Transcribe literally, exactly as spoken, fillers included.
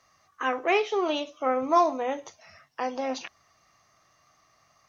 I rarely leave for a moment, and there's